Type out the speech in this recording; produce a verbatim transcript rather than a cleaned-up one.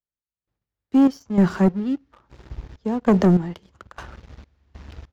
Песня Хабиб, ягода малинка.